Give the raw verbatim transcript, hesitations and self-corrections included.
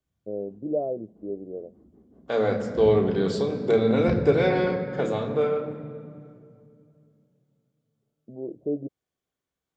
Ee, Billie Eilish diye biliyorum. Evet, doğru biliyorsun. Dırırırıttırı, kazandın. Bu şey